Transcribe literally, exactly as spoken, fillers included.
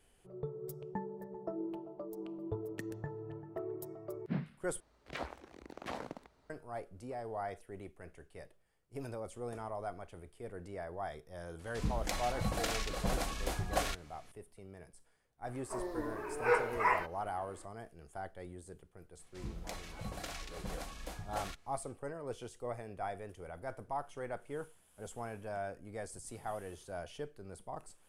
Chris, PrintRite D I Y three D printer kit. Even though it's really not all that much of a kit or D I Y. A very polished product, made together in about fifteen minutes. I've used this printer extensively, I've got a lot of hours on it, and in fact I used it to print this three D model right here. Um, awesome printer, let's just go ahead and dive into it. I've got the box right up here. I just wanted uh, you guys to see how it is uh, shipped in this box.